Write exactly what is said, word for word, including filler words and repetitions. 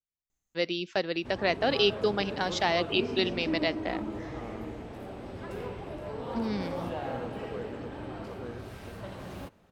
फरवरी फरवरी तक रहता है और एक दो महीना शायद अप्रैल मई में रहता है। हम्म।